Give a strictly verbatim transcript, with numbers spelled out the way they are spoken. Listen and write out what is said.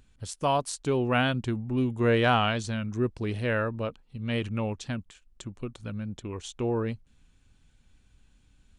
His thoughts still ran to blue-gray eyes and ripply hair, but he made no attempt to put them into a story.